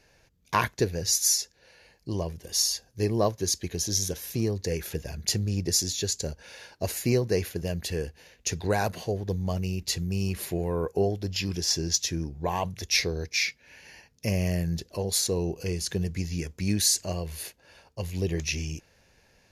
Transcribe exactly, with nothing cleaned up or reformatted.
activists love this. They love this because this is a field day for them. To me, this is just a, a field day for them to, to grab hold of money, to me, for all the Judases to rob the church. And also is going to be the abuse of, of liturgy.